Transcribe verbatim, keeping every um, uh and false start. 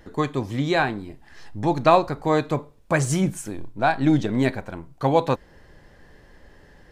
какое-то влияние. Бог дал какую-то позицию, да, людям некоторым, кого-то